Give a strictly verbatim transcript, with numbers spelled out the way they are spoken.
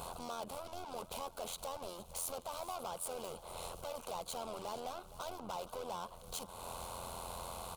माधवने मोठ्या कष्टाने स्वतःला वाचवले, पण त्याच्या मुलांना आणि बायकोला चित